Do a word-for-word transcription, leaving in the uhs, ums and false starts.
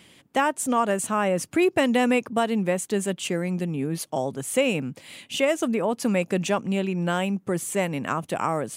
That's not as high as pre-pandemic, but investors are cheering the news all the same. Shares of the automaker jumped nearly nine percent in after-hours